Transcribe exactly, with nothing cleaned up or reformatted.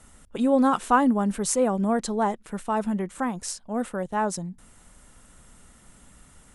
But you will not find one for sale nor to let for five hundred francs, or for a thousand.